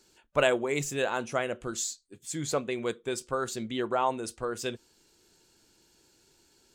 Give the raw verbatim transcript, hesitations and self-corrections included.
but I wasted it on trying to pursue something with this person, be around this person.